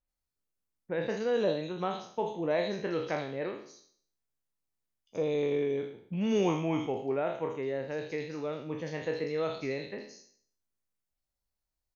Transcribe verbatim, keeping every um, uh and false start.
Esta es una de las leyendas más populares entre los camioneros. Eh, muy, muy popular, porque ya sabes que en ese lugar mucha gente ha tenido accidentes.